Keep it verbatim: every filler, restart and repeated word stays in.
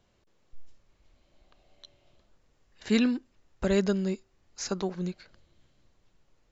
фильм преданный садовник